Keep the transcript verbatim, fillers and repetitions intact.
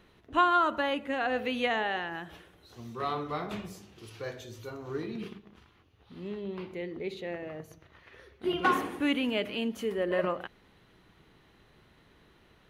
Pa Baker over here. Some brown buns. This batch is done already. Mmm, delicious. I'm just putting it into the little